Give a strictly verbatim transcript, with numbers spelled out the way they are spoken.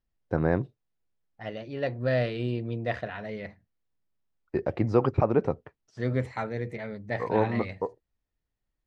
تمام. هلاقي لك بقى ايه مين داخل عليا؟ اكيد زوجة حضرتك. زوجة حضرتي قامت داخلة ام عليا.